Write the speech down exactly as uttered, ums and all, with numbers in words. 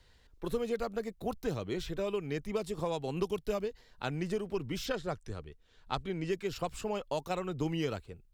প্রথমে যেটা আপনাকে করতে হবে সেটা হলো নেতিবাচক হওয়া বন্ধ করতে হবে আর নিজের উপর বিশ্বাস রাখতে হবে। আপনি নিজেকে সবসময় অকারণে দমিয়ে রাখেন।